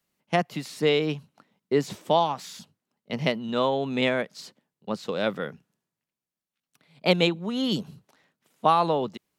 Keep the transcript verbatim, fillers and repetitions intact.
had to say is false and had no merits whatsoever. And may we follow